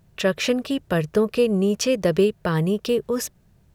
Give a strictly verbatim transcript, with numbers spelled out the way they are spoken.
construction की परतों के नीचे दबे पानी के उस